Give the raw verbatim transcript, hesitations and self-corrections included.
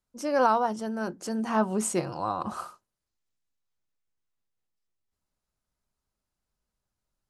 这个老板真的真太不行了。